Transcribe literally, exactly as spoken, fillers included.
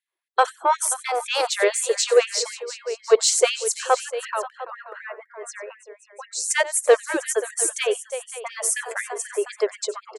A false and dangerous situation, which saves public hope from private misery, which sets the roots of the state and the sufferings of the individual.